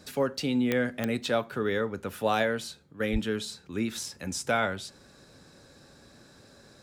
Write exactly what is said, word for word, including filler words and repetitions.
fourteen-year N H L career with the Flyers, Rangers, Leafs, and Stars,